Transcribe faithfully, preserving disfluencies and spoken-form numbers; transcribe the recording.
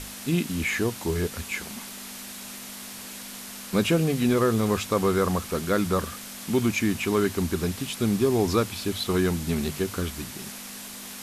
и еще кое о чем. Начальник генерального штаба вермахта Гальдер, будучи человеком педантичным, делал записи в своем дневнике каждый день.